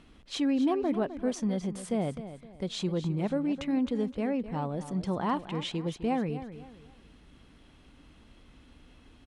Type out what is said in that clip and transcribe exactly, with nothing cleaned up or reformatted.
She remembered what Percinet had said, that she would never return to the fairy palace until after she was buried.